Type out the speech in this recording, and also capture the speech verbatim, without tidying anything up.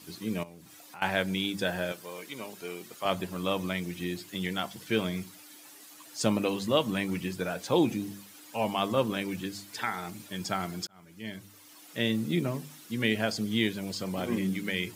You know, I have needs. I have, uh, you know, the, the five different love languages, and you're not fulfilling some of those love languages that I told you are my love languages time and time and time again. And, you know, you may have some years in with somebody mm. and you may